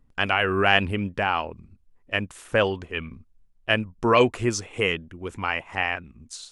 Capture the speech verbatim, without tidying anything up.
and I ran him down, and felled him, and broke his head with my hands.